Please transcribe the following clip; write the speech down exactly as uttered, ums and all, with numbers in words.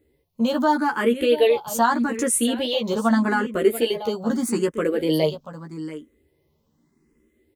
நிர்வாக அறிக்கைகள் சார்பற்ற சிபிஐ நிறுவனங்களால் பரிசீலித்து உறுதி செய்யப்படுவதில்லை.